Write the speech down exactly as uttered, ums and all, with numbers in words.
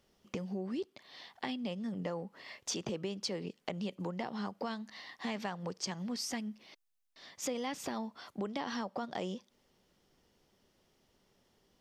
Tiếng hú huýt, ai nấy ngẩng đầu, chỉ thấy bên trời ẩn hiện bốn đạo hào quang, hai vàng một trắng một xanh. Giây lát sau, bốn đạo hào quang ấy